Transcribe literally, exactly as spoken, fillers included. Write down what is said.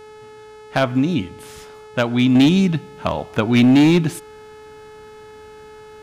have needs, that we need help, that we need